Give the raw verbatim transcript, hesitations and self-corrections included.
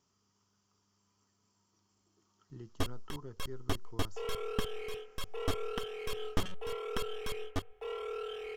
Литература первый класс.